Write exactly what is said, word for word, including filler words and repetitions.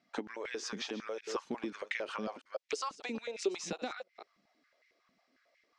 קבלו עסק שהם לא יצטרכו להתווכח עליו. בסוף פינגווין זו מסעדה.